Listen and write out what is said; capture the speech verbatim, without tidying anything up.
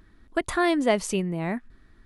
What times I've seen there?